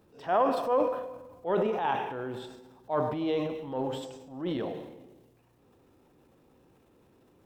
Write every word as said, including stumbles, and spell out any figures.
the townsfolk or the actors are being most real.